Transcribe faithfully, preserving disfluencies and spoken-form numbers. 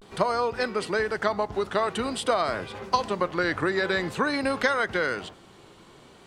toiled endlessly to come up with cartoon stars, ultimately creating three new characters.